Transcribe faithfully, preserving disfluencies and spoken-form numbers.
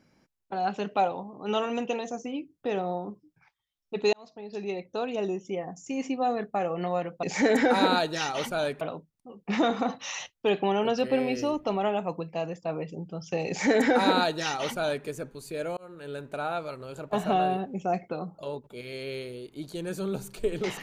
para hacer paro. Normalmente no es así, pero le pedíamos permiso al director y él decía, sí, sí va a haber paro, no va a haber paro. Ah, ya, o sea, de... Pero, pero como no nos dio okay. permiso, tomaron la facultad esta vez, entonces... Ah, ya, o sea, de que se pusieron en la entrada para no dejar pasar. Ajá, nadie. Exacto. Ok, ¿y quiénes son los que... Los